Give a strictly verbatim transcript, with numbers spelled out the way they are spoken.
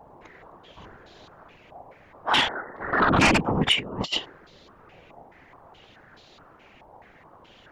Получилось.